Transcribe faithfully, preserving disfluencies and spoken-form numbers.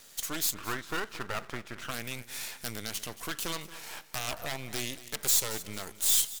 recent research about teacher training and the national curriculum uh, on the episode notes.